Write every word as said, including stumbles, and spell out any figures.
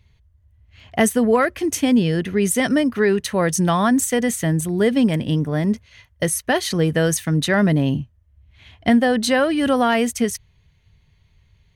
As the war continued, resentment grew towards non-citizens living in England, especially those from Germany. And though Joe utilized his